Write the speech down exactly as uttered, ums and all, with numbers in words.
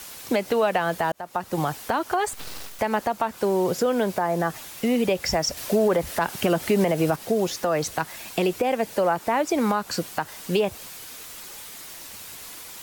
Me tuodaan tämä tapahtuma takas. Tämä tapahtuu sunnuntaina yhdeksäs kuudetta kello kymmenen kuusitoista. Eli tervetuloa täysin maksutta viet